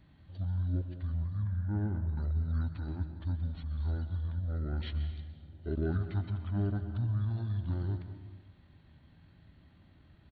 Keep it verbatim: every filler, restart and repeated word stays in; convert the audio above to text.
كل وقت إلا أنه يتأكد في هذه المواسم. أرأيت تجار الدنيا إذا